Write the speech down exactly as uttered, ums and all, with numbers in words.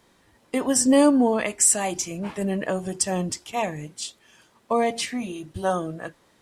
It was no more exciting than an overturned carriage or a tree blown across.